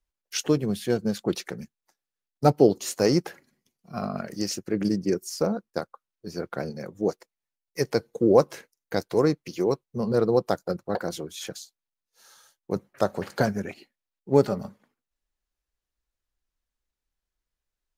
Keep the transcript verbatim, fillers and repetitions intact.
что-нибудь связанное с котиками. На полке стоит, если приглядеться, так, зеркальное, вот. Это кот, который пьет, ну, наверное, вот так надо показывать сейчас. Вот так вот камерой. Вот он он.